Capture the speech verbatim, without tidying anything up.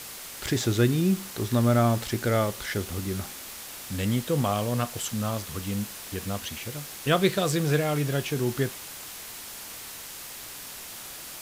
Tři sezení, to znamená třikrát šest hodin. Není to málo na osmnáct hodin jedna příšera? Já vycházím z reálí drače dvou pět.